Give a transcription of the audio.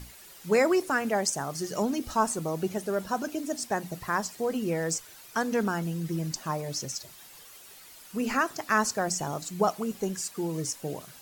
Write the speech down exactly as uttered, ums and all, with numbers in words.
Where we find ourselves is only possible because the Republicans have spent the past forty years undermining the entire system. We have to ask ourselves what we think school is for.